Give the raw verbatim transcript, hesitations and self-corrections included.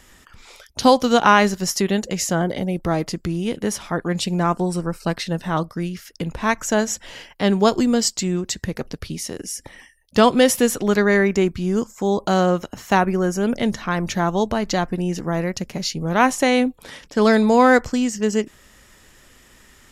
Told through the eyes of a student, a son, and a bride-to-be, this heart-wrenching novel is a reflection of how grief impacts us and what we must do to pick up the pieces. Don't miss this literary debut full of fabulism and time travel by Japanese writer Takeshi Murase. To learn more, please visit